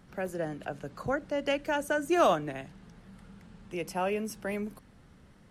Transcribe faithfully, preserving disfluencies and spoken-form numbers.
President of the Corte de Cassazione, the Italian Supreme Court.